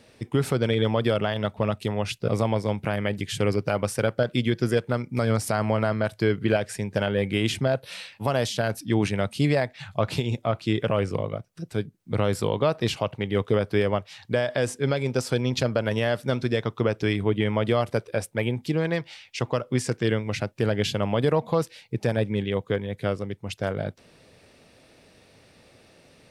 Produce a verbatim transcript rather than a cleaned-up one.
Külföldön élő magyar lánynak van, aki most az Amazon Prime egyik sorozatában szerepel, így őt azért nem nagyon számolnám, mert ő világszinten eléggé ismert. Van egy srác, Józsinak hívják, aki, aki rajzolgat. Tehát, hogy rajzolgat, és hat millió követője van. De ez ő megint az, hogy nincsen benne nyelv, nem tudják a követői, hogy ő magyar, tehát ezt megint kilőném, és akkor visszatérünk most hát ténylegesen a magyarokhoz, itt egy millió környéke az, amit most el lehet.